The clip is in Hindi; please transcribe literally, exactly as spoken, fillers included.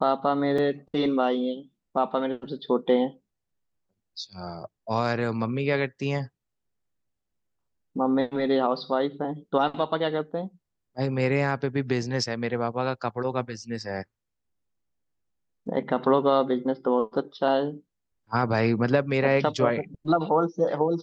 पापा मेरे तीन भाई हैं। पापा मेरे सबसे छोटे हैं। अच्छा। और मम्मी क्या करती हैं? मम्मी मेरी हाउस वाइफ है। तुम्हारे पापा क्या करते हैं? भाई मेरे यहाँ पे भी बिजनेस है, मेरे पापा का कपड़ों का बिजनेस है। एक कपड़ों का बिजनेस तो बहुत अच्छा है। हाँ भाई, मतलब मेरा एक अच्छा जॉइंट। प्रॉफिट मतलब होलसेल होल